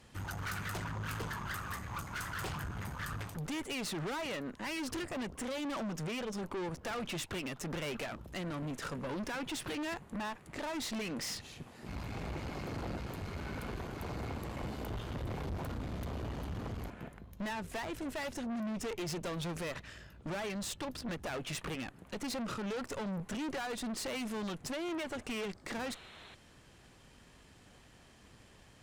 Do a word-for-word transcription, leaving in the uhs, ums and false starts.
Dit is Ryan. Hij is druk aan het trainen om het wereldrecord touwtjespringen te breken. En dan niet gewoon touwtjespringen, maar kruislinks. Na vijfenvijftig minuten is het dan zover. Ryan stopt met touwtjespringen. Het is hem gelukt om drieduizend zevenhonderdtweeëndertig keer kruis...